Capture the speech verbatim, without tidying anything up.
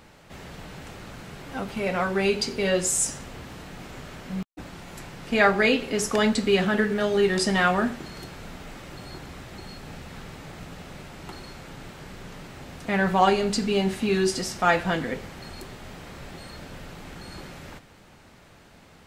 Okay, and our rate is, okay, our rate is going to be one hundred milliliters an hour. And our volume to be infused is five hundred.